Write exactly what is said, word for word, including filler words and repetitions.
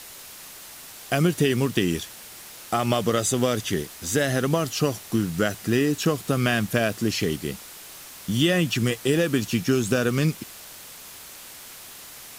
Əmir Teymur deyir, amma burası var ki, zəhrimar çox qüvvətli, çox da mənfəətli şeydir. Yiyən kimi elə bil ki, gözlərimin